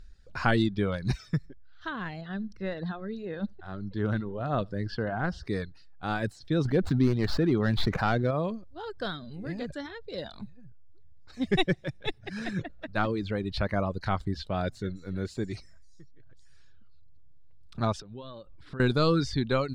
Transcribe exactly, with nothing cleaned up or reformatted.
How you doing? Hi, I'm good. How are you? I'm doing well. Thanks for asking. Uh, it feels good to be in your city. We're in Chicago. Welcome. We're yeah. good to have you. Yeah. Dawid's ready to check out all the coffee spots in, in the city. Awesome. Well, for those who don't